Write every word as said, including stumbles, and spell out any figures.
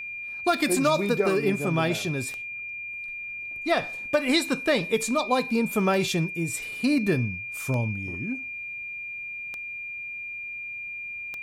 Like, it's not that the information is... Yeah, but here's the thing. It's not like the information is hidden from you.